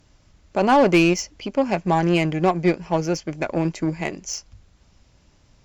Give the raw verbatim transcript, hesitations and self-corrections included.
but nowadays people have money and do not build houses with their own two hands